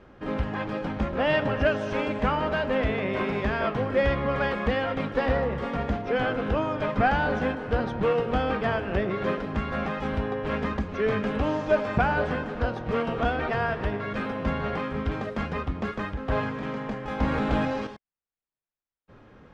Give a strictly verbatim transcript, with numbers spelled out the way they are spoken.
Mais moi je suis condamné à rouler pour l'éternité. Je ne trouve pas une place pour me garer. Je ne trouve pas une place pour me garer.